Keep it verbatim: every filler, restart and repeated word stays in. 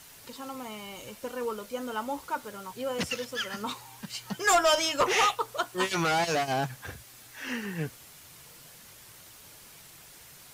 Que ya no me esté revoloteando la mosca, pero no. Iba a decir eso, pero no. No lo digo. Qué mala.